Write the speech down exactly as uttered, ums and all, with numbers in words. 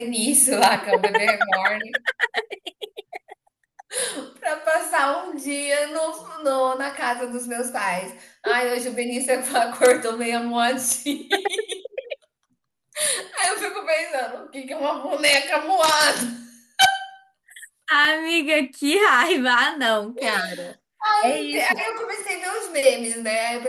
nisso lá, que é o bebê reborn, para passar um dia no, no- na casa dos meus pais. Ai, hoje o Benício acordou meio moadinho. Aí eu fico pensando, o que que é uma boneca moada? Amiga, que raiva. Ah, não, cara. É Aí, te- isso. aí eu comecei a ver os memes, né? Aí eu